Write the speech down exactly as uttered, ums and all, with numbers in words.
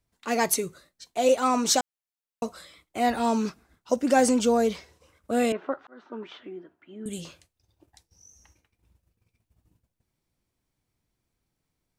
I got two. A um shout out, and um hope you guys enjoyed. Wait, wait first, first let me show you the beauty.